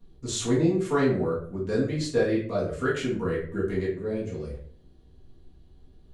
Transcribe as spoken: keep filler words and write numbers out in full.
The swinging framework would then be steadied by the friction brake, gripping it gradually.